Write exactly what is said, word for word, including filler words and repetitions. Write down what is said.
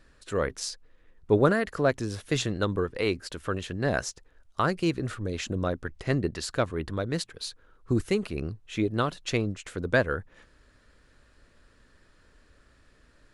Droids. But when I had collected a sufficient number of eggs to furnish a nest, I gave information of my pretended discovery to my mistress, who, thinking she had not changed for the better,